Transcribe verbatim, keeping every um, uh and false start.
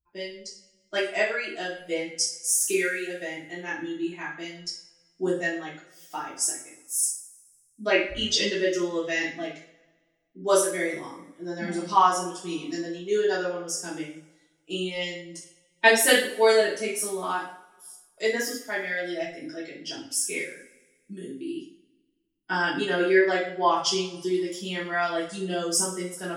happened. Like every event, scary event in that movie happened within like five seconds. Like each individual event, like wasn't very long. And then there was a pause in between. And then you knew another one was coming. And I've said before that it takes a lot. And this was primarily, I think, like a jump scare movie. Um, you know, you're like watching through the camera, like you know something's going to